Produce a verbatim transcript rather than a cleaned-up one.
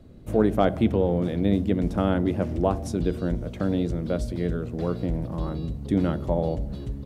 forty-five people in any given time. We have lots of different attorneys and investigators working on do not call